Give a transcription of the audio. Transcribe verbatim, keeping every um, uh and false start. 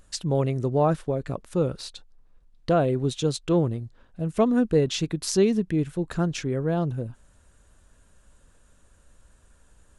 Next morning the wife woke up first. Day was just dawning, and from her bed she could see the beautiful country around her.